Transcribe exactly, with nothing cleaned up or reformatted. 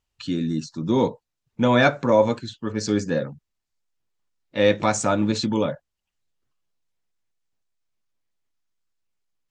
que ele estudou não é a prova que os professores deram, é passar no vestibular.